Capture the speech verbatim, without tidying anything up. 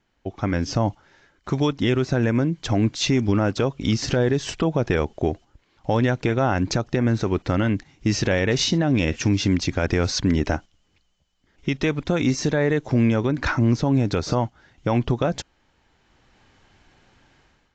하면서 그곳 예루살렘은 정치, 문화적 이스라엘의 수도가 되었고 언약궤가 안착되면서부터는 이스라엘의 신앙의 중심지가 되었습니다. 이때부터 이스라엘의 국력은 강성해져서 영토가